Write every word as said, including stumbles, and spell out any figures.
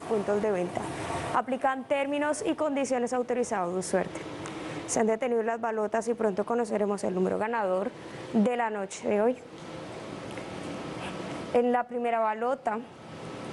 puntos de venta. Aplican términos y condiciones autorizados. Suerte. Se han detenido las balotas y pronto conoceremos el número ganador de la noche de hoy. En la primera balota